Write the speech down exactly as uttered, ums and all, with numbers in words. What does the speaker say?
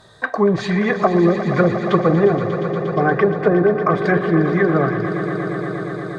Coincidia amb la de tot Anyel, quan aquests eren els tres primers dies de l'any.